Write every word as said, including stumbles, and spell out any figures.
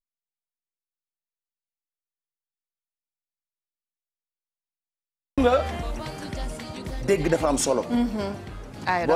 nga dégg dafa am solo.